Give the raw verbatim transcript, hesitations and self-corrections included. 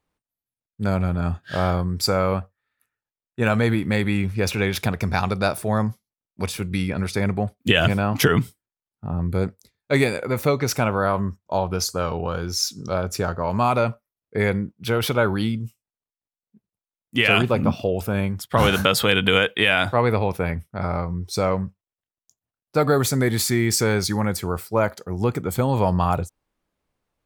No, no, no. Um, so, you know, maybe maybe yesterday just kind of compounded that for him, which would be understandable. Yeah, you know, true. Um, but again, the focus kind of around all of this though was uh, Thiago Almada. And Joe, should I read? Yeah, should I read like the whole thing? It's probably the best way to do it. Yeah, probably the whole thing. Um, so Doug Roberson, A J C, says you wanted to reflect or look at the film of Almada